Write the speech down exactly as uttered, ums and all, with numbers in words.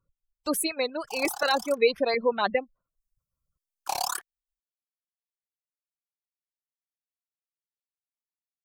ਤੁਸੀਂ ਮੈਨੂੰ ਇਸ ਤਰ੍ਹਾਂ ਕਿਉਂ ਵੇਖ ਰਹੇ ਹੋ ਮੈਡਮ?